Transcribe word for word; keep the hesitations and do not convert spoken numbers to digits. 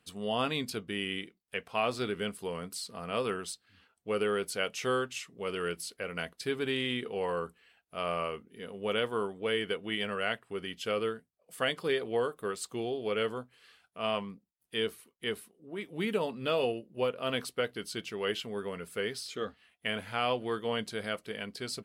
wanting to be a positive influence on others, whether it's at church, whether it's at an activity, or uh, you know, whatever way that we interact with each other, frankly, at work or at school, whatever. Um, if if we, we don't know what unexpected situation we're going to face, sure, and how we're going to have to anticipate